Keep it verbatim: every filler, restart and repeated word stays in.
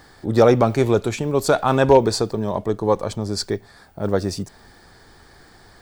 udělají banky v letošním roce, anebo by se to mělo aplikovat až na zisky dva tisíce.